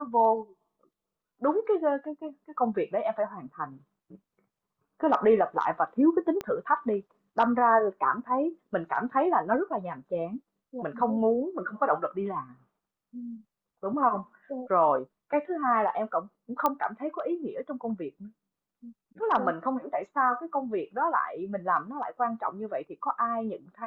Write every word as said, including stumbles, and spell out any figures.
nó vô đúng cái cái cái cái công việc đấy em phải hoàn thành, cứ lặp đi lặp lại và thiếu cái tính thử thách đi, đâm ra cảm thấy mình cảm thấy là nó rất là nhàm chán, dạ mình đúng. không muốn, mình không có động lực đi làm, Ừ. đúng không? Dạ. Rồi cái thứ hai là em cũng cũng không cảm thấy có ý nghĩa trong công việc nữa. Tức là Dạ. mình không hiểu tại sao cái công việc đó lại mình làm nó lại quan trọng như vậy, thì có ai nhận thấy